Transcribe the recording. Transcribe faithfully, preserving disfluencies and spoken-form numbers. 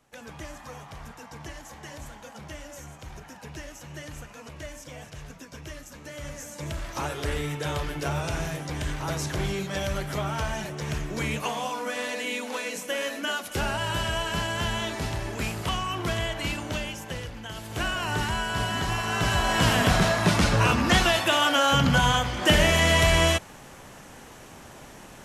I'm gonna dance, bro. Dance, dance, I'm gonna dance. Dance, dance, I'm gonna dance, yeah. Dance, dance. I lay down and die. I scream and I cry. We already wasted enough time. We already wasted enough time. I'm never gonna not dance.